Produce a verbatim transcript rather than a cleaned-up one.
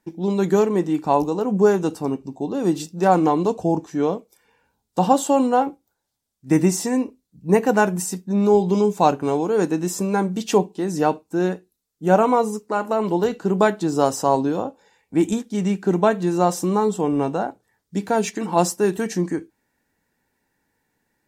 çocukluğunda görmediği kavgaları bu evde tanıklık oluyor ve ciddi anlamda korkuyor. Daha sonra dedesinin ne kadar disiplinli olduğunun farkına varıyor ve dedesinden birçok kez yaptığı yaramazlıklardan dolayı kırbaç cezası alıyor. Ve ilk yediği kırbaç cezasından sonra da birkaç gün hasta yatıyor çünkü